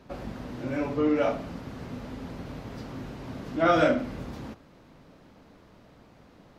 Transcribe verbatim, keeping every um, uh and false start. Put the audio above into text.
and it'll boot up. Now then,